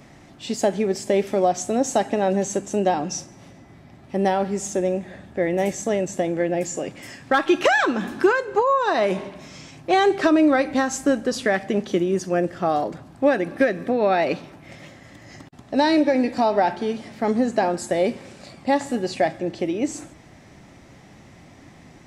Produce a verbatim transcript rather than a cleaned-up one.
She said he would stay for less than a second on his sits and downs. And now he's sitting very nicely and staying very nicely. Rocky, come! Good boy! And coming right past the distracting kitties when called. What a good boy. And I am going to call Rocky from his downstay, past the distracting kitties.